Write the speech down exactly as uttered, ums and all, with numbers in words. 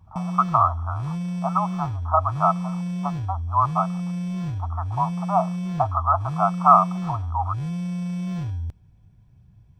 Thank you for calling, sir, and they'll show you coverage options that fit your budget. Get your quote today at progressive dot com before you over...